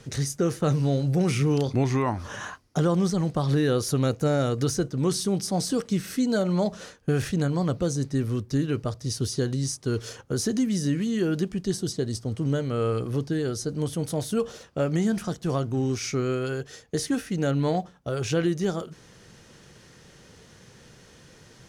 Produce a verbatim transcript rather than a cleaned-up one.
Christophe Hamon, bonjour. Bonjour. Alors nous allons parler euh, ce matin de cette motion de censure qui finalement euh, finalement n'a pas été votée. Le Parti socialiste euh, s'est divisé. Huit euh, députés socialistes ont tout de même euh, voté euh, cette motion de censure, euh, mais il y a une fracture à gauche. Euh, est-ce que finalement, euh, j'allais dire...